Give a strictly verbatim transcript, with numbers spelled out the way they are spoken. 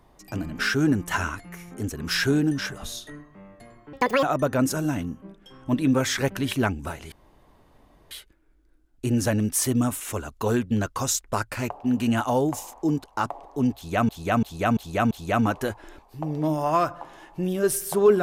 An einem schönen Tag in seinem schönen Schloss. Er war aber ganz allein und ihm war schrecklich langweilig. In seinem Zimmer voller goldener Kostbarkeiten ging er auf und ab und jam, jam, jam, jam, jammerte. Oh, mir ist so